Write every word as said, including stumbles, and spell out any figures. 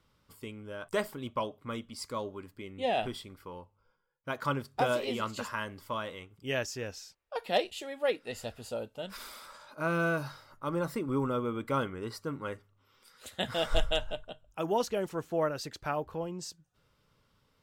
thing that definitely Bulk, maybe Skull would have been yeah. pushing for. That kind of dirty, underhand just... fighting. Yes, yes. Okay, should we rate this episode then? Uh, I mean, I think we all know where we're going with this, don't we? I was going for a four out of six power coins,